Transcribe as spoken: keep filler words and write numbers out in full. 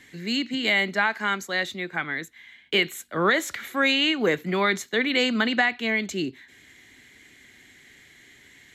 vpn.com slash newcomers. It's risk-free with Nord's thirty-day money-back guarantee.